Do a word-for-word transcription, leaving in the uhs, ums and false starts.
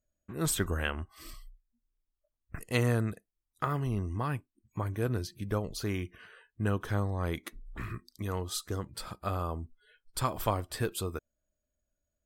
Instagram. And I mean, my my goodness, you don't see no kind of like, you know, Scump um, top five tips of the